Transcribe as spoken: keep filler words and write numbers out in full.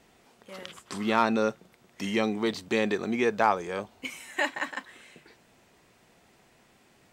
Yes. Brianna, the young rich bandit. Let me get a dollar, yo.